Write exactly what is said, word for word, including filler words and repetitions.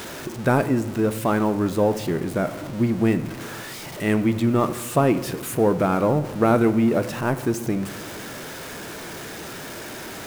That is the final result here, is that we win. And we do not fight for battle, rather we attack this thing.